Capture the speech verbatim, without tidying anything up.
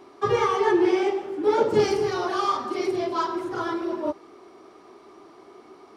आलम में मुझ जैसे और आप जैसे पाकिस्तानियों को